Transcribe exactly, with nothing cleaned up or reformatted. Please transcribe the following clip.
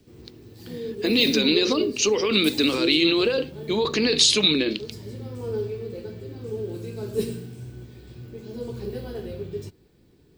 Anida nniḍen ttruḥun medden ɣer yinurar iwakken ad stumnen.